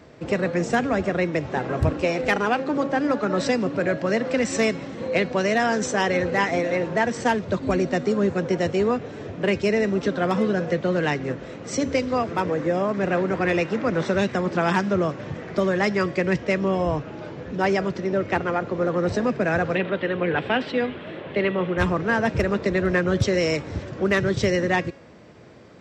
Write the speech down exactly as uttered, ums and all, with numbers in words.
Hay que repensarlo, hay que reinventarlo, porque el carnaval como tal lo conocemos, pero el poder crecer, el poder avanzar, el, da, el, el dar saltos cualitativos y cuantitativos requiere de mucho trabajo durante todo el año. Sí tengo, vamos, yo me reúno con el equipo, nosotros estamos trabajándolo todo el año, aunque no estemos, no hayamos tenido el carnaval como lo conocemos, pero ahora, por ejemplo, tenemos la fashion, tenemos unas jornadas, queremos tener una noche de, una noche de drag